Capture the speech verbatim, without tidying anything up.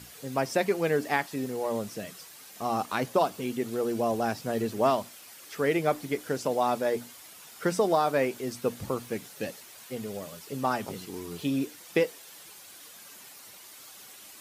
And my second winner is actually the New Orleans Saints. Uh, I thought they did really well last night as well. Trading up to get Chris Olave. Chris Olave is the perfect fit in New Orleans, in my opinion. Absolutely. He fit